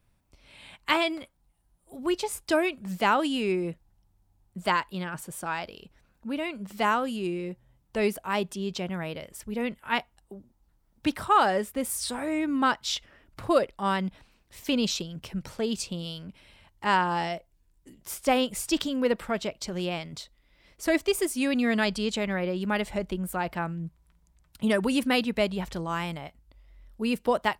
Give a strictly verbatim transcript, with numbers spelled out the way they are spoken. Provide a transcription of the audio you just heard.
And we just don't value that in our society. We don't value those idea generators. We don't, I, because there's so much put on finishing, completing, uh, staying, sticking with a project till the end. So if this is you and you're an idea generator, you might have heard things like, um, you know, well, you've made your bed, you have to lie in it. Well, you've bought that